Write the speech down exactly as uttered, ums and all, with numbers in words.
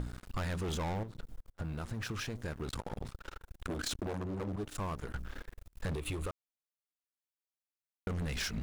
I have resolved, and nothing shall shake that resolve, to explore a little bit farther, and if you value determination,